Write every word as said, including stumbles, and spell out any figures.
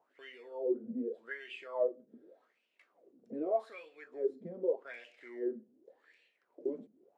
pre-owned. It's very sharp. And also with this gimbal pack here, what's